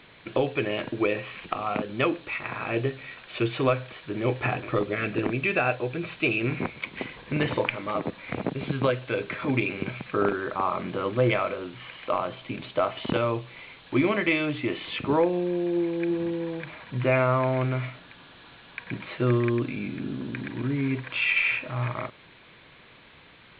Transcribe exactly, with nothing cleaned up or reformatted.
open it with uh, Notepad. So select the Notepad program. Then when you do that, open Steam, and this will come up. This is like the coding for um, the layout of uh, Steam stuff. So what you want to do is just scroll down until you reach uh,